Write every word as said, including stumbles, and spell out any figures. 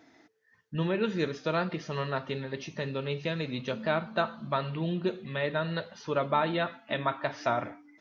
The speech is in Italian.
Numerosi ristoranti sono nati nelle città indonesiane di Giacarta, Bandung, Medan, Surabaya e Makassar.